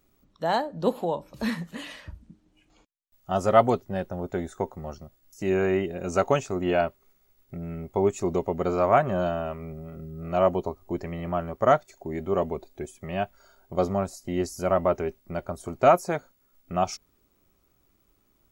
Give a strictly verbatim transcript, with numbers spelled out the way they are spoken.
да, духов. А заработать на этом в итоге сколько можно? Закончил я, получил доп. Образование, наработал какую-то минимальную практику и иду работать. То есть у меня возможности есть зарабатывать на консультациях, на